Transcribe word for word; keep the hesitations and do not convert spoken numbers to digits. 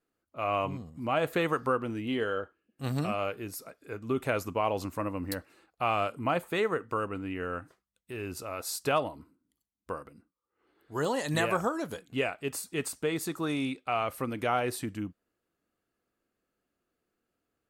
Um, mm. My favorite bourbon of the year mm-hmm. uh, is uh, Luke has the bottles in front of him here. Uh, my favorite bourbon of the year is uh, Stellum bourbon. Really? I never yeah. heard of it. Yeah, it's it's basically uh, from the guys who do